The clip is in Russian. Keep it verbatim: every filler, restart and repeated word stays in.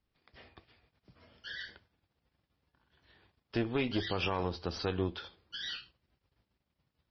Ты выйди, пожалуйста, салют.